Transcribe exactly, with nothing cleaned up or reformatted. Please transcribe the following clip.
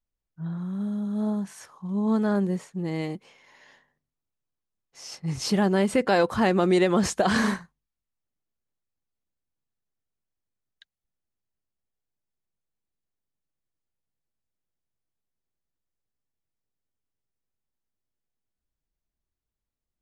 ああ、そうなんですね。し知らない世界を垣間見れました。